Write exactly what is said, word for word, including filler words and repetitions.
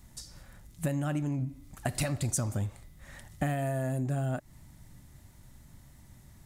than not even attempting something. And uh,